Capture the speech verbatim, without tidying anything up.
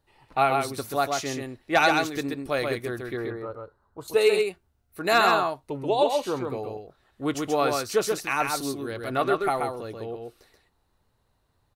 Uh, it was, uh, it was deflection. deflection. The Islanders, the Islanders didn't, didn't play a good, good third period, period but we'll stay, for now, the, the Wahlstrom, Wahlstrom goal, which, which was just, just an absolute rip. rip. Another, Another power play goal. goal.